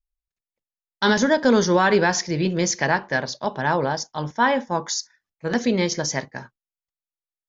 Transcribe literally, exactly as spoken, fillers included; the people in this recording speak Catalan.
A mesura que l'usuari va escrivint més caràcters o paraules, el Firefox redefineix la cerca.